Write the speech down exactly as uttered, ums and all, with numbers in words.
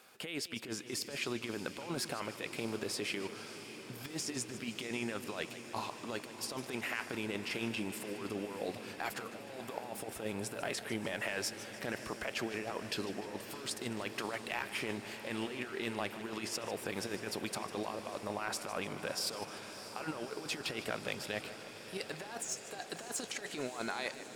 case, because especially given the bonus comic that came with this issue, this is the beginning of like uh, like something happening and changing for the world after all the awful things that Ice Cream Man has kind of perpetuated out into the world, first in like direct action and later in like really subtle things. I think that's what we talked a lot about in the last volume of this. So I don't know, what's your take on things, Nick? Yeah, that's that, that's a tricky one. I